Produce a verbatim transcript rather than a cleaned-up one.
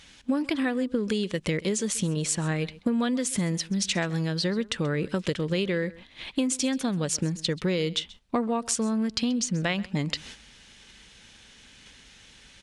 One can hardly believe that there is a seamy side when one descends from his travelling observatory a little later and stands on Westminster Bridge or walks along the Thames embankment.